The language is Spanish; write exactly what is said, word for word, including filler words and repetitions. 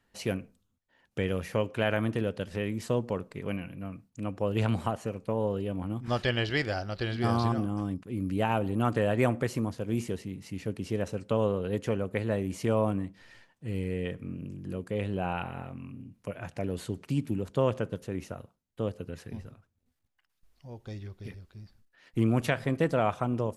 acción. Pero yo claramente lo tercerizo porque, bueno, no, no podríamos hacer todo, digamos, ¿no? No tienes vida, no tienes vida, No, sino. no, in- inviable, no, te daría un pésimo servicio si, si yo quisiera hacer todo. De hecho, lo que es la edición, eh, mm, lo que es la, mm, por- hasta los subtítulos, todo está tercerizado, todo está tercerizado. Ok, ok, ok. Y mucha gente trabajando